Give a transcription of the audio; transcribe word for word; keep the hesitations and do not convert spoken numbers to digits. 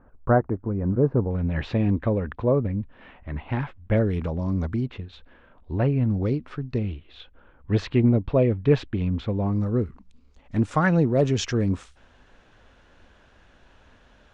practically invisible in their sand-colored clothing and half buried along the beaches, lay in wait for days, risking the play of disc beams along the route, and finally registering